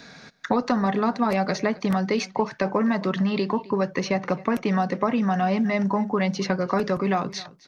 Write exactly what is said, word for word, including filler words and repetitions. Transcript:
Ottomar Ladva jagas Lätimaal teist kohta kolme turniiri kokkuvõttes jätkab Baltimaade parimana M M-konkurentsis aga Kaido Külaots.